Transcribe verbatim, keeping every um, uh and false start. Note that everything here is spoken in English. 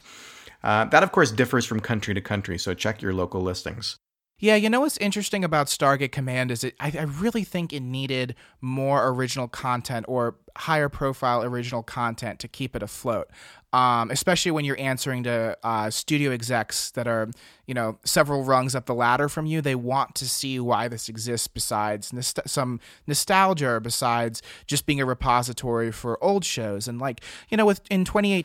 Uh, that, of course, differs from country to country, so check your local listings. Yeah, you know what's interesting about Stargate Command is it, I, I really think it needed more original content or higher profile original content to keep it afloat, um, especially when you're answering to uh, studio execs that are, you know, several rungs up the ladder from you. They want to see why this exists besides nost- some nostalgia or besides just being a repository for old shows. And like, you know, with in twenty eighteen,